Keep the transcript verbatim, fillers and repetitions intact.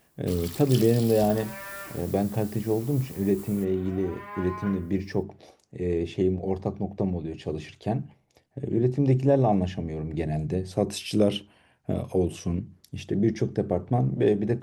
Ee, tabii benim de yani e, ben kaliteci olduğum için üretimle ilgili üretimle birçok e, şeyim ortak noktam oluyor çalışırken. E, üretimdekilerle anlaşamıyorum genelde. Satışçılar e, olsun işte birçok departman ve bir de